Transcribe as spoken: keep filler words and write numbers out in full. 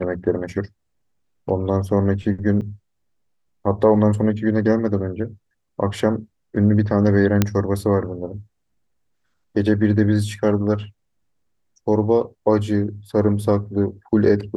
Yemekleri meşhur. Ondan sonraki gün, hatta ondan sonraki güne gelmeden önce akşam ünlü bir tane beyran çorbası var bunların. Gece birde bizi çıkardılar. Çorba acı, sarımsaklı, full et